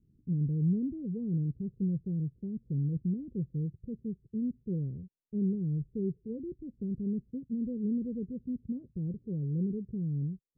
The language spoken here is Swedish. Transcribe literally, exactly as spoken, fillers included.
Number number one in customer satisfaction with mattresses purchased in-store. And now, save forty percent on the Sleep Number limited edition smart bed for a limited time.